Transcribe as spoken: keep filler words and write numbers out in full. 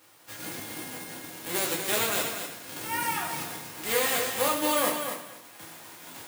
You guys are killing it. Yes, one more.